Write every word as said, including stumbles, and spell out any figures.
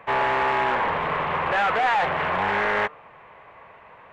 Now that